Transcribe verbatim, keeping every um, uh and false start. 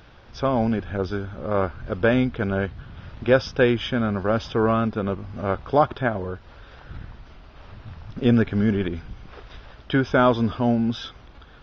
own. It has a, uh, a bank and a gas station and a restaurant and a, a clock tower in the community. two thousand homes